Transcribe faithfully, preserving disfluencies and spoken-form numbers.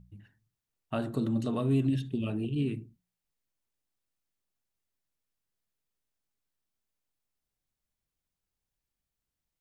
आजकल तो मतलब अवेयरनेस तो आ गई है।